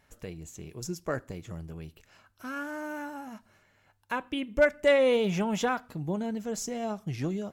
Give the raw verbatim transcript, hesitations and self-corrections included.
Birthday, you see. It was his birthday during the week. Ah, happy birthday, Jean-Jacques. Bon anniversaire, joyeux